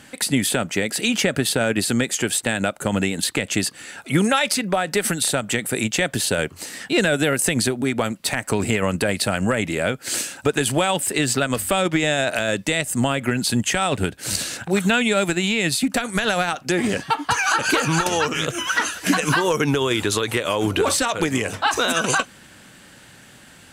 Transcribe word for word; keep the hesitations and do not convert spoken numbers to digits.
Six new subjects. Each episode is a mixture of stand-up comedy and sketches, united by a different subject for each episode. You know, there are things that we won't tackle here on daytime radio, but there's wealth, Islamophobia, uh, death, migrants and childhood. We've known you over the years. You don't mellow out, do you? I get more, get more annoyed as I get older. What's up with you? Well...